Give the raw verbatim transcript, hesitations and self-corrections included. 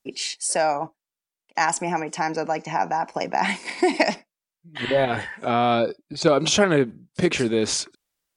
speech. So ask me how many times I'd like to have that play back. Yeah. Uh, so I'm just trying to picture this.